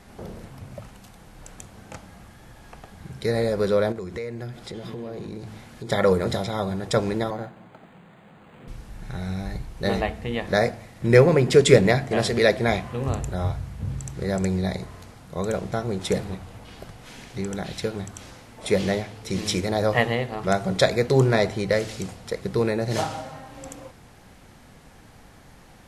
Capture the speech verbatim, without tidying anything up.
Cái này là vừa rồi em đổi tên thôi chứ nó không có ý chả đổi, nó chả sao cả, nó chồng lên nhau thôi. Đấy, đây. Lệch thế nhỉ? Đấy, nếu mà mình chưa chuyển nhá thì à, nó sẽ bị lệch cái này. Đúng rồi. Rồi. Bây giờ mình lại có cái động tác mình chuyển này. Lưu lại trước này. Chuyển đây nhá, chỉ ừ. chỉ thế này thôi. Thế thế không? Và còn chạy cái tool này thì đây thì chạy cái tool này nó thế nào?